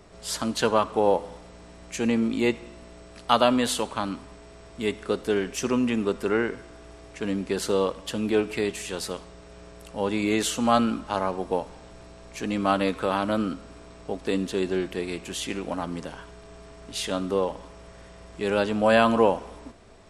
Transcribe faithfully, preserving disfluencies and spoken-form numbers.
상처받고 주님 옛 아담에 속한 옛 것들, 주름진 것들을 주님께서 정결케 해주셔서 오직 예수만 바라보고 주님 안에 거하는 복된 저희들 되게 해주시기를 원합니다. 이 시간도 여러 가지 모양으로